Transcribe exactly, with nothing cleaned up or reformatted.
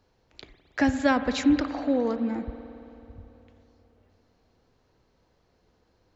коза почему так холодно